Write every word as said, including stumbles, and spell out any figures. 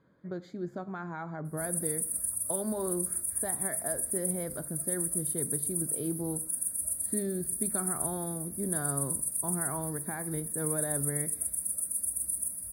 But she was talking about how her brother almost set her up to have a conservatorship, but she was able to speak on her own, you know, on her own recognizance or whatever.